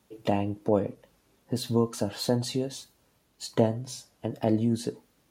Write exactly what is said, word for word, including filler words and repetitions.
a tang poet, his works are sensuous, dense and elusive.